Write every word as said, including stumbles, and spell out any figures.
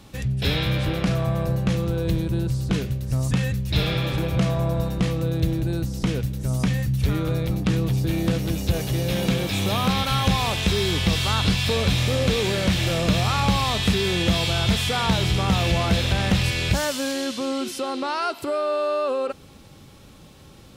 Changing on the latest sitcom. Changing on the latest sitcom. Feeling guilty every second it's on. I want to put my foot through the window. I want to romanticize my white angst. Heavy boots on my throat.